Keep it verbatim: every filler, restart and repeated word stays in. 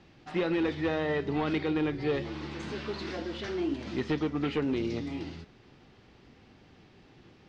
आने लग जाए, धुआं निकलने लग जाए, इससे कुछ प्रदूषण नहीं है। इससे कोई प्रदूषण नहीं है। नहीं।